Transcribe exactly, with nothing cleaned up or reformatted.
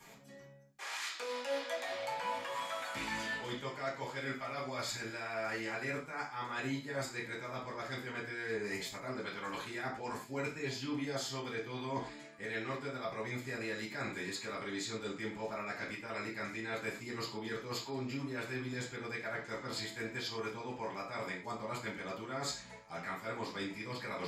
Hoy toca coger el paraguas. La alerta amarilla decretada por la Agencia Estatal de Meteorología por fuertes lluvias, sobre todo en el norte de la provincia de Alicante. Y es que la previsión del tiempo para la capital alicantina es de cielos cubiertos con lluvias débiles pero de carácter persistente, sobre todo por la tarde. En cuanto a las temperaturas, alcanzaremos veintidós grados